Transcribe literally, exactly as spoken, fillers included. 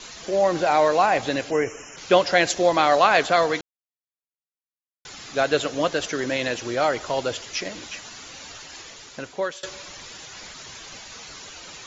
transforms our lives. And if we don't transform our lives, how are we? God doesn't want us to remain as we are. He called us to change. And of course,